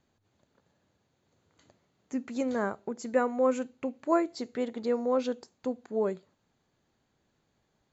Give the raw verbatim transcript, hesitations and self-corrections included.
ты пьяна у тебя может тупой теперь где может тупой